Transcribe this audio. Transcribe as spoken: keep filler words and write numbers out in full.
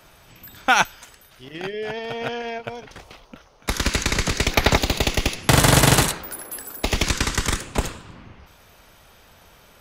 Yeah, buddy.